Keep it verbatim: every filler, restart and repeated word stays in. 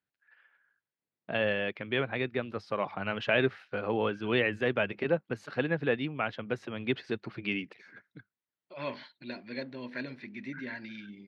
آآ كان بيعمل حاجات جامدة الصراحة، أنا مش عارف هو إز وقع إزاي بعد كده، بس خلّينا في القديم عشان بس ما نجيبش سيرته في الجديد. آه، لأ بجد هو فعلًا في الجديد يعني